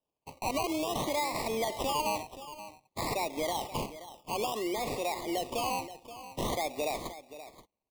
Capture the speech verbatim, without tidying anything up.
ألم نشرح لك صدرك. ألم نشرح لك صدرك.